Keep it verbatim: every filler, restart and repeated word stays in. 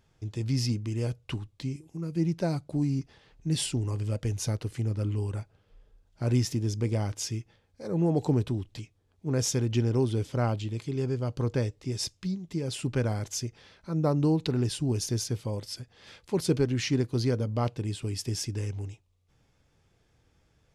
visibile a tutti una verità a cui nessuno aveva pensato fino ad allora. Aristide Sbegazzi era un uomo come tutti, un essere generoso e fragile che li aveva protetti e spinti a superarsi, andando oltre le sue stesse forze, forse per riuscire così ad abbattere i suoi stessi demoni.